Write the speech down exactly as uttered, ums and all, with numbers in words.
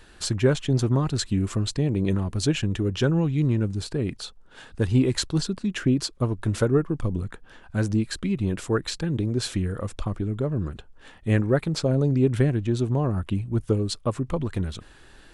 suggestions of Montesquieu from standing in opposition to a general union of the states, that he explicitly treats of a confederate republic as the expedient for extending the sphere of popular government, and reconciling the advantages of monarchy with those of republicanism.